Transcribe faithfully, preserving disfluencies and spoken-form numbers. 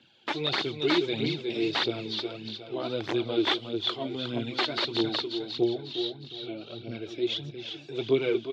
Mindfulness of breathing is um, one of the most, most common and accessible forms uh, of meditation. The Buddha